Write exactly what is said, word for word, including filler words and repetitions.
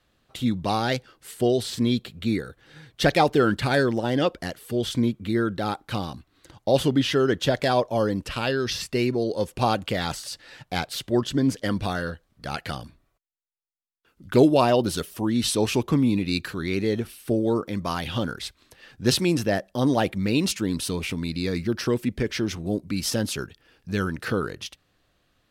You buy Full Sneak Gear. Check out their entire lineup at full sneak gear dot com. Also be sure to check out our entire stable of podcasts at sportsmans empire dot com. Go Wild is a free social community created for and by hunters. This means that unlike mainstream social media, your trophy pictures won't be censored. They're encouraged.